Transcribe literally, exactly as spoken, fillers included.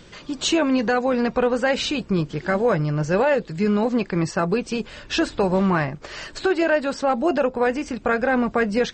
И чем недовольны правозащитники? Кого они называют виновниками событий шестого мая? В студии «Радио Свобода» руководитель программы поддержки